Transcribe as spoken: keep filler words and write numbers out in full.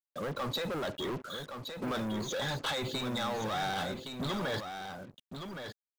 cái concept đó là kiểu mình sẽ thay phiên nhau và lúc này lúc này